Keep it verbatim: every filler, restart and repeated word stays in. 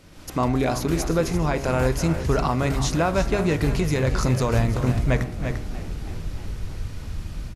Մամուլի ասուլից տվեցին ու հայտարարեցին, որ ամեն ինչ լավ է և երկնքից երեք խնձոր է ընկնում, մեկ, մեկ։